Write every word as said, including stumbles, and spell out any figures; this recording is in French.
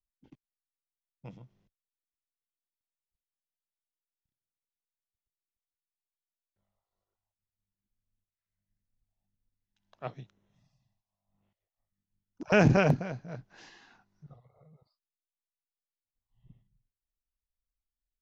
Mhm. Ah oui.